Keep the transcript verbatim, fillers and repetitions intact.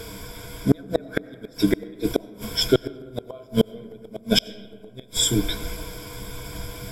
Нет необходимости говорить о том, что важную роль в этом отношении выполняет суд.